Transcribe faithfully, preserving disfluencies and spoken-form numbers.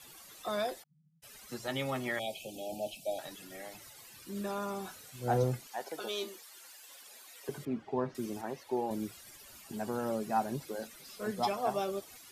Alright. Does anyone here actually know much about engineering? No. No. I, I, took I mean... took a few courses in high school and never really got into it. For a job, I would